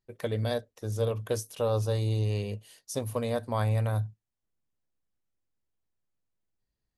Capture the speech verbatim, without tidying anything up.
كلمات زي الأوركسترا، زي سيمفونيات معينة.